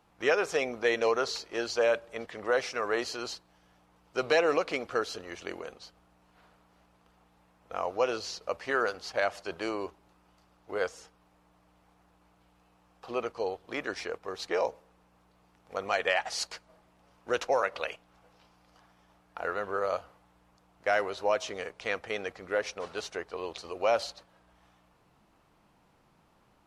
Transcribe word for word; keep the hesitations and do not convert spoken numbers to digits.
The other thing they notice is that in congressional races, the better-looking person usually wins. Now, what does appearance have to do with political leadership or skill? One might ask, rhetorically. I remember a guy was watching a campaign in the congressional district a little to the west,